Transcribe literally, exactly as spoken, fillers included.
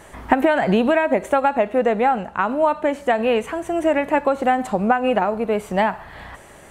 한편 리브라 백서가 발표되면 암호화폐 시장이 상승세를 탈 것이란 전망이 나오기도 했으나